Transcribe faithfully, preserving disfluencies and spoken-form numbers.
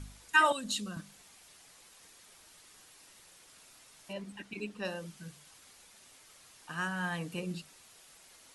A última. Essa que ele canta. Ah, entendi.